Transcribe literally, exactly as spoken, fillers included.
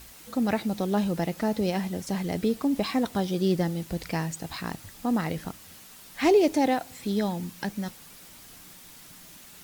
عليكم ورحمة الله وبركاته. يا أهلا وسهلا بكم في حلقة جديدة من بودكاست أبحاث ومعرفة. هل يا ترى في يوم أثناء